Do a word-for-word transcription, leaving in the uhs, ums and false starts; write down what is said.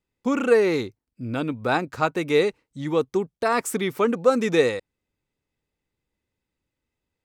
Hurray! ನನ್ bank ಖಾತೆಗೆ ಇವತ್ತು ಟ್ಯಾಕ್ಸ್ ರೀಫಂಡ್ ಬಂದಿದೆ!